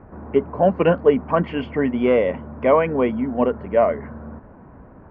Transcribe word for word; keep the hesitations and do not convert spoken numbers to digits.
It confidently punches through the air, going where you want it to go.